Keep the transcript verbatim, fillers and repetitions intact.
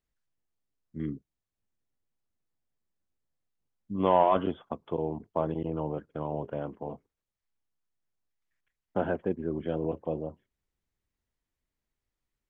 Mm. No, oggi ho fatto un panino perché non avevo tempo. Eh, te ti sei cucinato qualcosa?